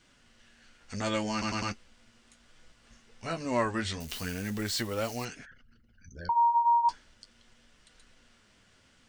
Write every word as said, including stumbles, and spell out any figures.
Another one. What happened to our original plane? Anybody see where that went? That